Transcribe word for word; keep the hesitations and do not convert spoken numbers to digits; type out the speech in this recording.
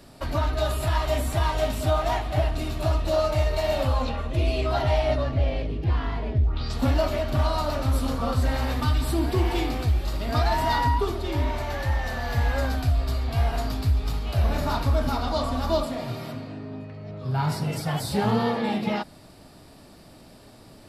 Quando sale, sale il sole per il conto del leone, mi volevo dedicare quello che provo non so cos'è. Mani su tutti, e ora siamo tutti. Come fa, come fa la voce, la voce? La sensazione che